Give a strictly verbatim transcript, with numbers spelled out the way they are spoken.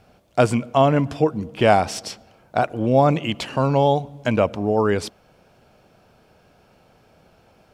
as an unimportant guest at one eternal and uproarious